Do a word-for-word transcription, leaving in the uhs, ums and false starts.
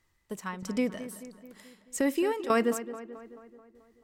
the time to do this. So if you enjoy this